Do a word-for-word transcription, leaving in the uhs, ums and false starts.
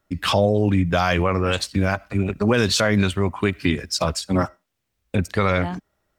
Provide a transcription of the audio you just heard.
coldy day, one of the, you know, the weather changes real quick here. So it's going to, it's going to, yeah.